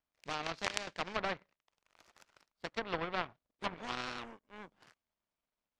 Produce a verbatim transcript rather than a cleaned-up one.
và nó sẽ cắm vào đây, sẽ kết nối vào.